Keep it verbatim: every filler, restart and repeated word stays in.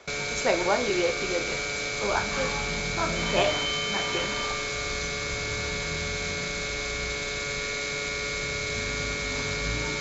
It's like, why are you reacting like that? Oh, I'm just not that, nothing.